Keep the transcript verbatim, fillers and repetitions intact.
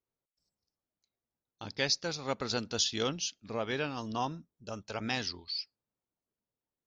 Aquestes representacions reberen el nom d'entremesos.